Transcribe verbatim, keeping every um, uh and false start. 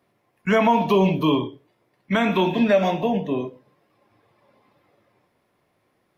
Ləman dondu. Mən dondum, ləman dondu.